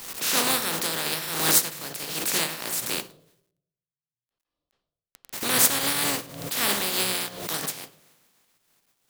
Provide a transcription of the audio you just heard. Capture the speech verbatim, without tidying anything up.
شما هم دارای همان صفات هیتلر هستید. مثلا کلمه قاتل.